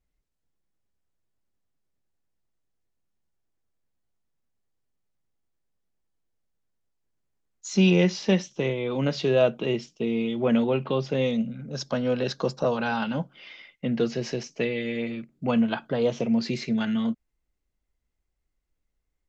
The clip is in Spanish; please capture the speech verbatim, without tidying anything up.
Sí, es este una ciudad, este, bueno, Gold Coast en español es Costa Dorada, ¿no? Entonces, este, bueno, las playas hermosísimas, ¿no?